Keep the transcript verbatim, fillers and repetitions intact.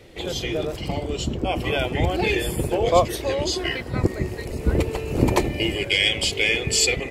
You can see the tallest oh, yeah, concrete dam in the western hemisphere. Hoover Dam stands seven